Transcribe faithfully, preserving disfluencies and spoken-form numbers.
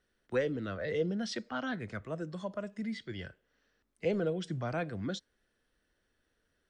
που έμενα, έμενα σε παράγκα και απλά δεν το είχα παρατηρήσει, παιδιά. Έμενα εγώ στην παράγκα μου μέσα